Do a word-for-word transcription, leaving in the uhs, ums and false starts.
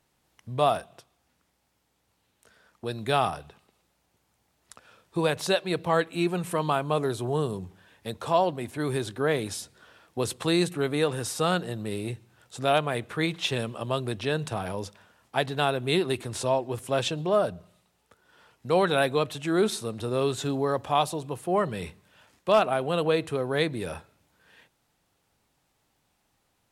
But when God, who had set me apart even from my mother's womb and called me through his grace, was pleased to reveal his Son in me so that I might preach him among the Gentiles, I did not immediately consult with flesh and blood, nor did I go up to Jerusalem to those who were apostles before me, but I went away to Arabia,